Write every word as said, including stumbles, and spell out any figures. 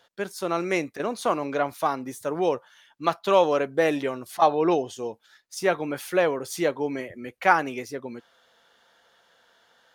personalmente non sono un gran fan di Star Wars, ma trovo Rebellion favoloso, sia come flavor, sia come meccaniche, sia come